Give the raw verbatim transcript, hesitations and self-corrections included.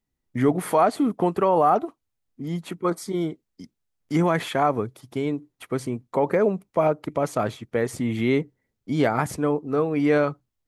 Jogo fácil, controlado. E, tipo assim, e- eu achava que quem, tipo assim, qualquer um pa- que passasse de P S G e Arsenal não ia.